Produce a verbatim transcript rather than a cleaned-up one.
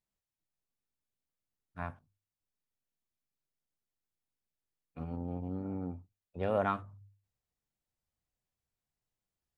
ครับอืมเยอะเนาะ